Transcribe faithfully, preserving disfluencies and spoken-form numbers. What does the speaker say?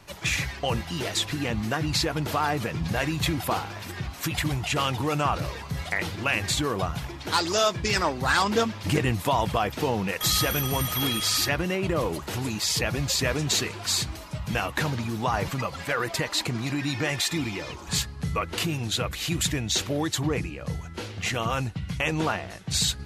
On E S P N ninety-seven point five and ninety-two point five, featuring John Granado and Lance Zierlein. I love being around them. Get involved by phone at seven one three, seven eight zero, three seven seven six. Now coming to you live from the Veritex Community Bank Studios, the kings of Houston sports radio, John and Lance.